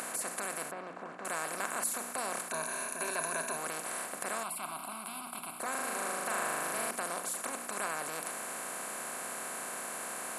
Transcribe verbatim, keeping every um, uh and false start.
settore dei beni culturali, ma a supporto dei lavoratori. Però siamo convinti che quando diventano strutturali